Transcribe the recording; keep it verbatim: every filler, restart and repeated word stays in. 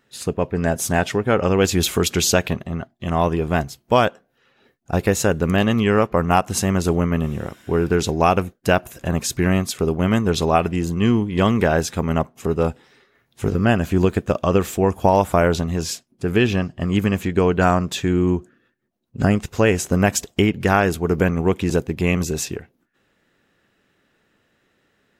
slip up in that snatch workout. Otherwise, he was first or second in, in all the events. But like I said, the men in Europe are not the same as the women in Europe, where there's a lot of depth and experience for the women. There's a lot of these new young guys coming up for the for the men. If you look at the other four qualifiers in his division, and even if you go down to ninth place, the next eight guys would have been rookies at the games this year.